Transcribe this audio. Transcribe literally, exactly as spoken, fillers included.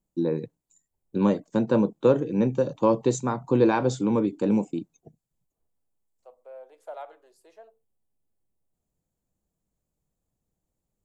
ال- المايك، فانت مضطر ان انت تقعد تسمع كل العبث اللي هم بيتكلموا فيه. طب آه، ليك في العاب البلاي ستيشن؟